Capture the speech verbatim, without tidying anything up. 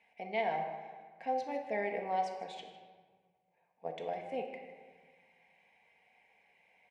And now comes my third and last question. What do I think?